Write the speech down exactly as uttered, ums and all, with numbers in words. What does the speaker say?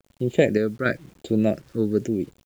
in fact, they were bribed to not overdo it.